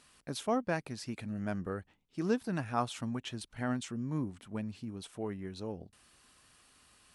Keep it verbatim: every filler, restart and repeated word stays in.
As far back as he can remember, he lived in a house from which his parents removed when he was four years old.